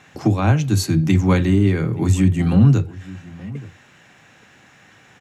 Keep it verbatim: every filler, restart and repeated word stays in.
courage de se dévoiler aux yeux du monde.